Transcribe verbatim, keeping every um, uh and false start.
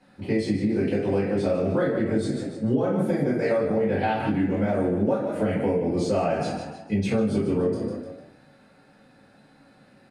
K C Z that get the Lakers out of the break, because one thing that they are going to have to do, no matter what Frank Vogel decides in terms of the road